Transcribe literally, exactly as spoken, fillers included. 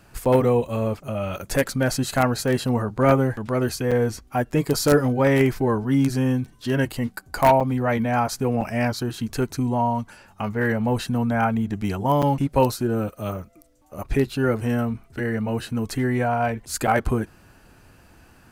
photo of uh, a text message conversation with her brother. Her brother says, I think a certain way for a reason. Jenna can call me right now. I still won't answer. She took too long. I'm very emotional now. I need to be alone. He posted a, a, a picture of him, very emotional, teary-eyed. Sky put,